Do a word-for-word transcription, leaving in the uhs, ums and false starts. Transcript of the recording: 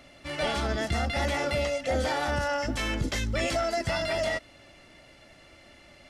We're gonna conquer them with the love. We're gonna conquer them.